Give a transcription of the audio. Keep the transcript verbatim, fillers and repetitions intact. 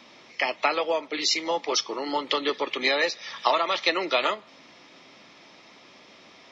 catálogo amplísimo, pues con un montón de oportunidades, ahora más que nunca, ¿no?